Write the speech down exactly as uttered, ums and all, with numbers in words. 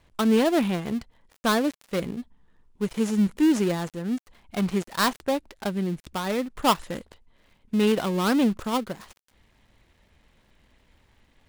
On the other hand, Silas Finn, with his enthusiasms and his aspect of an inspired prophet, made alarming progress.